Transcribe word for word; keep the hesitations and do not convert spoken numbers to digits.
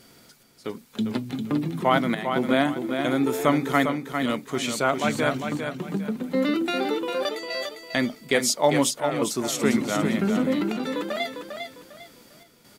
So, so quite an angle there, and then the thumb kind of, you know, pushes out like that, like that, like that, and gets almost almost to the string down here.